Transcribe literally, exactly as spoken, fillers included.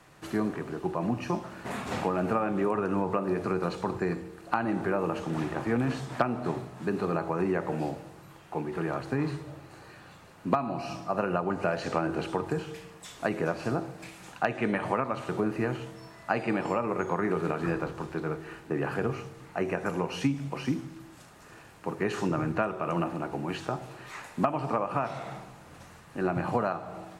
Cuestión que preocupa mucho. Con la entrada en vigor del nuevo Plan Director de Transporte han empeorado las comunicaciones, tanto dentro de la cuadrilla como con Vitoria-Gasteiz. Vamos a darle la vuelta a ese plan de transportes, hay que dársela, hay que mejorar las frecuencias, hay que mejorar los recorridos de las líneas de transportes de, de viajeros, hay que hacerlo sí o sí, porque es fundamental para una zona como esta. Vamos a trabajar en la mejora